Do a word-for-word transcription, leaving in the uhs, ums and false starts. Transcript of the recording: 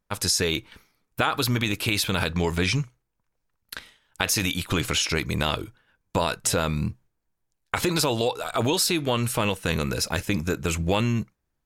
have to say, that was maybe the case when I had more vision. I'd say they equally frustrate me now. But um, I think there's a lot... I will say one final thing on this. I think that there's one